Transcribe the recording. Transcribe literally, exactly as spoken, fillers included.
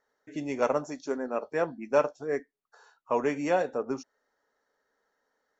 Eraikinik garrantzitsuenen artean Bidartze jauregia eta Deustoko